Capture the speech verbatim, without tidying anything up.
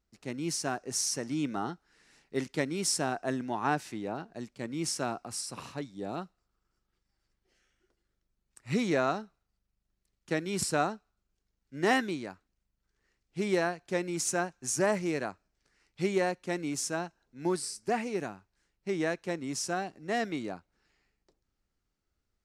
الكنيسة السليمة، الكنيسة المعافية، الكنيسة الصحية هي كنيسة نامية، هي كنيسة زاهرة، هي كنيسة مزدهرة، هي كنيسة نامية.